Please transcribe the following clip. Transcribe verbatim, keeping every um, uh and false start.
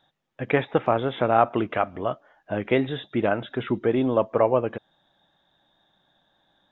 Aquesta fase serà aplicable a aquells aspirants que superin la prova de català.